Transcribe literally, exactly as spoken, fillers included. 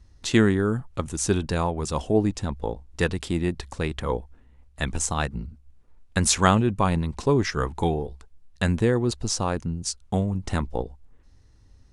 interior of the citadel was a holy temple dedicated to Cleito and Poseidon, and surrounded by an enclosure of gold, and there was Poseidon's own temple.